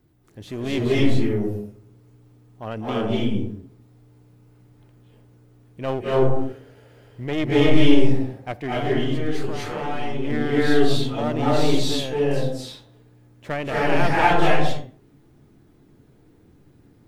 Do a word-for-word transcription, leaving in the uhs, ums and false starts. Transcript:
And she leaves, she leaves you on a knee. On a knee. You know, you know maybe, maybe after, after years, years of trying, years of money, money spent, trying to trying have, have that,